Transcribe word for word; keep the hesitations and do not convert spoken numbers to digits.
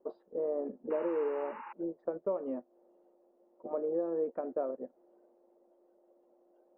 en Laredo y Santoña, comunidad de Cantabria.